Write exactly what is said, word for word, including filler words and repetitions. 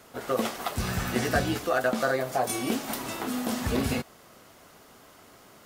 Betul. Jadi tadi itu adapter yang tadi. Ini